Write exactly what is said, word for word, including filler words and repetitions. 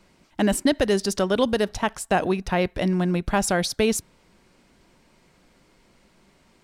And a snippet is just a little bit of text that we type, and when we press our space